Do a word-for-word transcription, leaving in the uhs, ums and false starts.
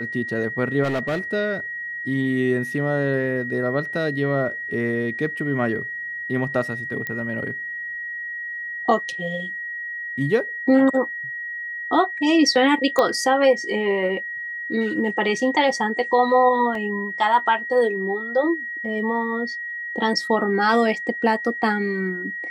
salchicha, después arriba la palta y encima de, de la palta lleva eh, ketchup y mayo. Y mostaza si te gusta también, obvio. Ok. ¿Y ya? Mm, ok, suena rico. Sabes, Eh, mm, me parece interesante cómo en cada parte del mundo hemos transformado este plato tan